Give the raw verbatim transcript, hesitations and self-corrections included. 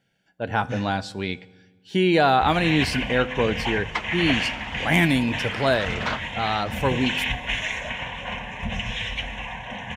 that happened last week. He, uh, I'm going to use some air quotes here. He's planning to play uh, for week